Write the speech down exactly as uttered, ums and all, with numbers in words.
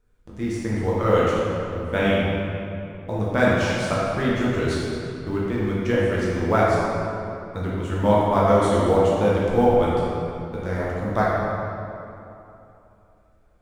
These things were urged in vain. On the bench sat three judges who had been with Jeffreys in the West, and it was remarked by those who watched their deportment that they had come back